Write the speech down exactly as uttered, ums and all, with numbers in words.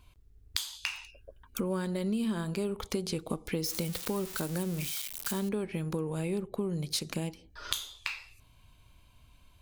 Rwanda n'eihanga eririkutegyekwa President Paul Kagame kandi orurembo rwayo rukuru ni Kigali.